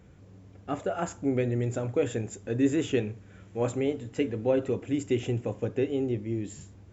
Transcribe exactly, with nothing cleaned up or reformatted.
after asking Benjamin some questions a decision was made to take the boy to a police station for further interviews